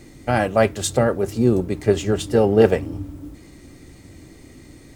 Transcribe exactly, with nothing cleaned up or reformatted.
I'd like to start with you because you're still living.